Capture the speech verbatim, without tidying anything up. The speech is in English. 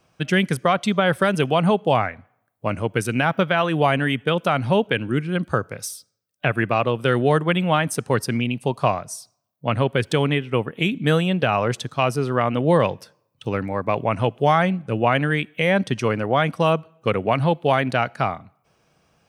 The drink is brought to you by our friends at One Hope Wine. One Hope is a Napa Valley winery built on hope and rooted in purpose. Every bottle of their award-winning wine supports a meaningful cause. One Hope has donated over eight million dollars to causes around the world. To learn more about One Hope Wine, the winery, and to join their wine club, go to one hope wine dot com.